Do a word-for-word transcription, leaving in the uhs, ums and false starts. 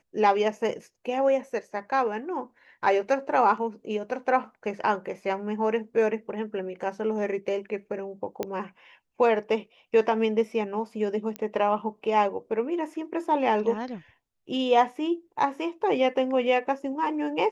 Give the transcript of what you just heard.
la vida se, ¿qué voy a hacer? Se acaba, no. Hay otros trabajos y otros trabajos que, aunque sean mejores, peores, por ejemplo, en mi caso los de retail que fueron un poco más fuertes, yo también decía, no, si yo dejo este trabajo, ¿qué hago? Pero mira, siempre sale algo. Claro. Y así, así estoy, ya tengo ya casi un año en